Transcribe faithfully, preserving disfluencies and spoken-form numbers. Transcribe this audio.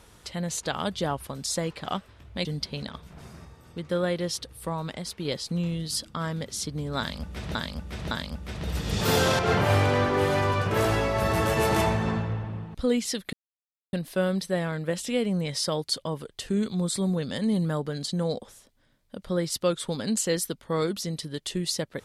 Tennis star João Fonseca made Argentina. With the latest from S B S News, I'm Sydney Lang. Lang, Lang. Police have confirmed they are investigating the assaults of two Muslim women in Melbourne's north. A police spokeswoman says the probes into the two separate